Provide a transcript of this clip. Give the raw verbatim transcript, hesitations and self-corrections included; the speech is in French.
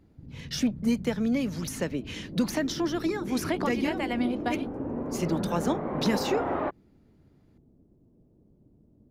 Je suis déterminée, vous le savez. Donc ça ne change rien. Vous serez candidate à la mairie de Paris? C'est dans trois ans, bien sûr.